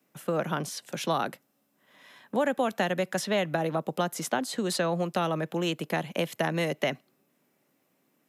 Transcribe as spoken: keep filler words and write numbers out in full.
för hans förslag. Vår reporter Rebecka Svedberg var på plats i Stadshuset och hon talade med politiker efter mötet.